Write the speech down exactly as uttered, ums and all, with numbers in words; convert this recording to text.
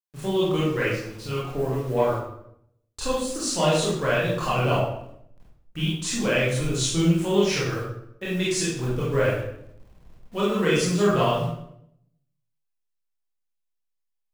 full of good raisins and a quart of water. Toast the slice of bread and cut it up. Beat two eggs with a spoonful of sugar and mix it with the bread. When the raisins are done,